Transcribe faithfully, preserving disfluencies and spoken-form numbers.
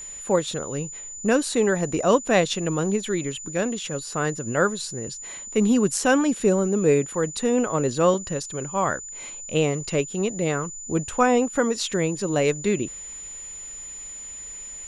Fortunately, no sooner had the old-fashioned among his readers begun to show signs of nervousness than he would suddenly feel in the mood for a tune on his Old Testament harp, and, taking it down, would twang from its strings a lay of duty.